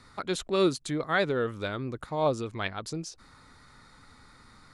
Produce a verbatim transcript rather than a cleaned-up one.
not disclosed to either of them the cause of my absence.